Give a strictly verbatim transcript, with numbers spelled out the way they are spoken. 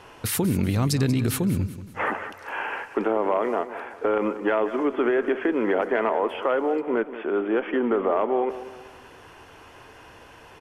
Gefunden? Wie haben Sie denn die gefunden? Guten Tag, Herr Wagner. Ähm, ja, so gut, so werdet ihr finden. Wir hatten ja eine Ausschreibung mit äh, sehr vielen Bewerbungen.